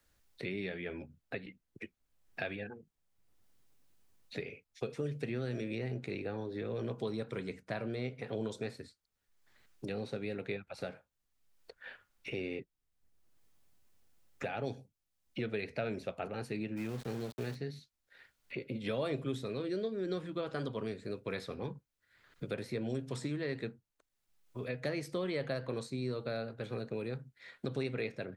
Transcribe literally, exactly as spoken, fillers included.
Sí, había, allí- había, sí, fue, fue el periodo de mi vida en que, digamos, yo no podía proyectarme a unos meses. Yo no sabía lo que iba a pasar. Eh, claro, yo proyectaba, mis papás van a seguir vivos en unos meses. Eh, yo incluso, ¿no? Yo no, me- no me preocupaba tanto por mí, sino por eso, ¿no? Me parecía muy posible de que eh, cada historia, cada conocido, cada persona que murió, no podía proyectarme.